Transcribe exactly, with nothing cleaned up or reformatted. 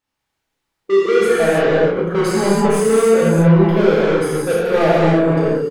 It is, however, the personal history of Roman killers that draw in readers.